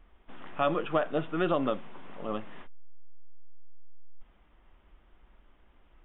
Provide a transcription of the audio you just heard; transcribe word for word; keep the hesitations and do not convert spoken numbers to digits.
how much wetness there is on them.